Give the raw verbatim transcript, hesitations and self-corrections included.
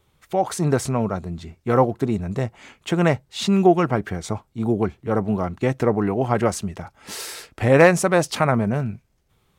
Fox in the Snow라든지 여러 곡들이 있는데 최근에 신곡을 발표해서 이 곡을 여러분과 함께 들어보려고 가져왔습니다. 벨 앤 세바스찬 하면은